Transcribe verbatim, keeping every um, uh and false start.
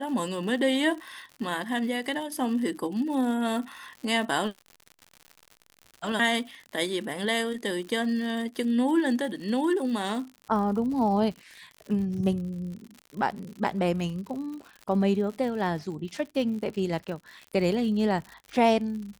đó mọi người mới đi á, mà tham gia cái đó xong thì cũng uh, nghe bảo bảo là hay, tại vì bạn leo từ trên uh, chân núi lên tới đỉnh núi luôn mà. Ờ đúng rồi. Ừm, mình bạn bạn bè mình cũng có mấy đứa kêu là rủ đi trekking, tại vì là kiểu cái đấy là hình như là trend